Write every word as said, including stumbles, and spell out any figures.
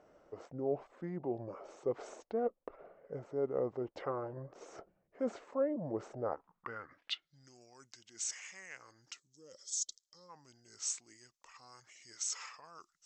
with no feebleness of step as at other times. His frame was not bent, nor did his hand rest ominously upon his heart.